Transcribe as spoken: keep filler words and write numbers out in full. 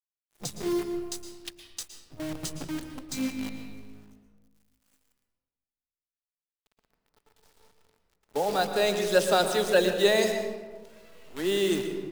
Bon matin, Église Le Sentier, vous allez bien? Oui.